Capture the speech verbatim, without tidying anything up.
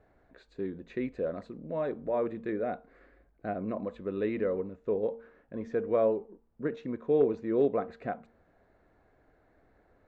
to the cheetah. And I said, why why would you do that? Um, not much of a leader, I wouldn't have thought. And he said, well, Richie McCaw was the All Blacks captain